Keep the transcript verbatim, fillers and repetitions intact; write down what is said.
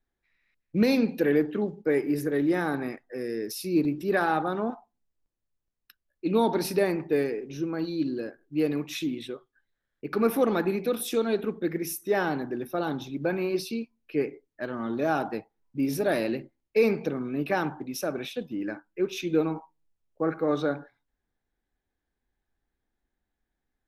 Mentre le truppe israeliane eh, si ritiravano, il nuovo presidente Jumail viene ucciso e come forma di ritorsione le truppe cristiane delle falangi libanesi, che erano alleate di Israele, entrano nei campi di Sabra e Shatila e uccidono qualcosa